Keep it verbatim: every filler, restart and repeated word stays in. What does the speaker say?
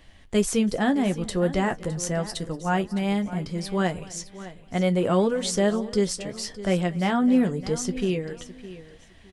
They seemed unable to adapt themselves to the white man and his ways, and in the older settled districts they have now nearly disappeared.